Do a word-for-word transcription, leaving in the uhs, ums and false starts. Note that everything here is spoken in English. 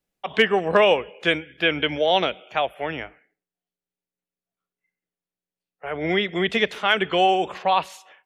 a bigger world than, than, than Walnut, California. Right? When we, when we take a time to go across